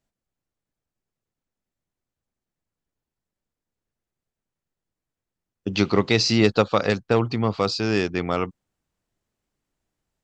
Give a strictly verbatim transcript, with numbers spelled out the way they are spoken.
Yo creo que sí, esta, fa- esta última fase de, de Marvel